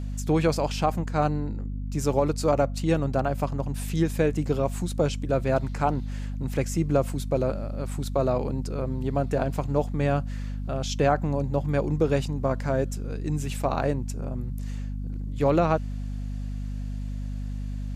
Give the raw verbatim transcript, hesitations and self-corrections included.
es durchaus auch schaffen kann, diese Rolle zu adaptieren und dann einfach noch ein vielfältigerer Fußballspieler werden kann, ein flexibler Fußballer, äh, Fußballer und ähm, jemand, der einfach noch mehr äh, Stärken und noch mehr Unberechenbarkeit äh, in sich vereint. Ähm, Jolle hat